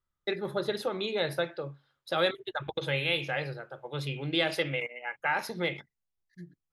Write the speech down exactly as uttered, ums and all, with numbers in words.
ser, ser su amiga, exacto. O sea, obviamente tampoco soy gay, ¿sabes? O sea, tampoco si un día se me, acá se me,